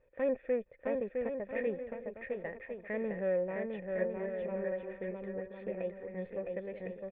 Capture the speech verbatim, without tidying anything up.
Pine fruit, Betty put a very tall tree, handing her a large, her large, large fruit which she ate and was delicious.